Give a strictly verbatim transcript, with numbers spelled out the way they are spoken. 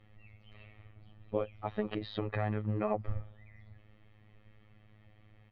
But I think it's some kind of knob.